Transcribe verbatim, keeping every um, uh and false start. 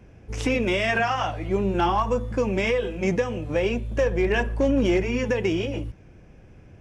நேரா யுன் நாவுக்கு மேல் நிதம் வைத்த விளக்கும் எரியுதடி.